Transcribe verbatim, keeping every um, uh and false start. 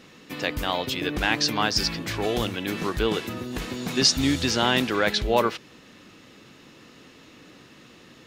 technology that maximizes control and maneuverability. This new design directs water